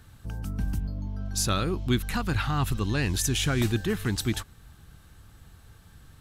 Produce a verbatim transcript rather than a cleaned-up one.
So we've covered half of the lens to show you the difference between